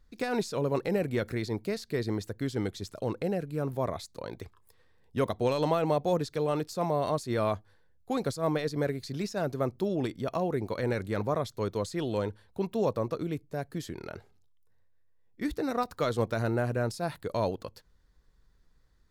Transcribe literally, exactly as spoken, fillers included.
Käynnissä olevan energiakriisin keskeisimmistä kysymyksistä on energian varastointi. Joka puolella maailmaa pohdiskellaan nyt samaa asiaa, kuinka saamme esimerkiksi lisääntyvän tuuli- ja aurinkoenergian varastoitua silloin, kun tuotanto ylittää kysynnän. Yhtenä ratkaisuna tähän nähdään sähköautot.